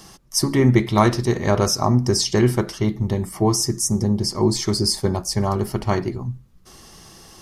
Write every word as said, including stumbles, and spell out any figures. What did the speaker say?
Zudem bekleidete er das Amt des stellvertretenden Vorsitzenden des Ausschusses für Nationale Verteidigung.